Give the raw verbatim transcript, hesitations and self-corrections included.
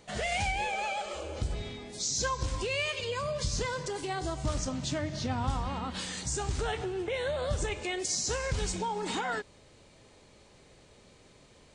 So get yourself together for some church, y'all. Some good music and service won't hurt.